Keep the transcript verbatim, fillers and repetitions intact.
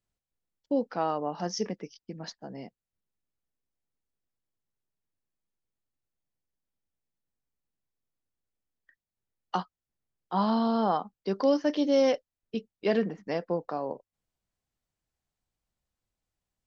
ポーカーは初めて聞きましたね。あ、ああ、旅行先でいやるんですね、ポーカーを。